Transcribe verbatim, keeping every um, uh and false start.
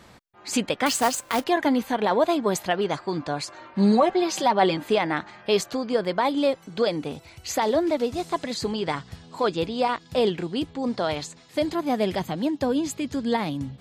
Si te casas, hay que organizar la boda y vuestra vida juntos. Muebles La Valenciana, estudio de baile Duende, salón de belleza presumida, joyería elrubí punto es, centro de adelgazamiento Institute Line.